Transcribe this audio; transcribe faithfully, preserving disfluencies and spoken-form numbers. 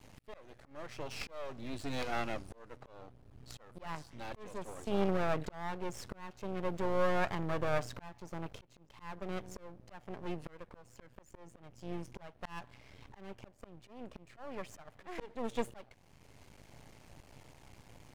Yeah, the commercial showed using it on a vertical surface. Yeah, not there's just a scene where a dog is scratching at a door and where there are scratches on a kitchen cabinet, so definitely vertical surfaces, and it's used like that. And I kept saying, Jane, control yourself. It was just like,